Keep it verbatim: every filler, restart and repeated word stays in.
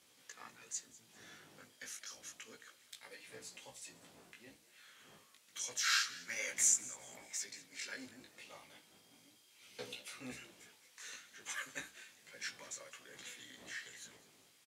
getan, als ich beim F drauf drücke. Aber ich werde es trotzdem probieren. Trotz Schmerzen. Oh, seht ihr mich kleinen Windeplan, ne? Kein Spaß, Arthur, irgendwie.